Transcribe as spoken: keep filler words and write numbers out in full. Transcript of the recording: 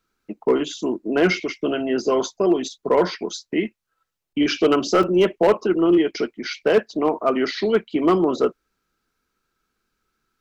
i koji su nešto što nam je zaostalo iz prošlosti i što nam sad nije potrebno ili je čak i štetno, ali još uvek imamo za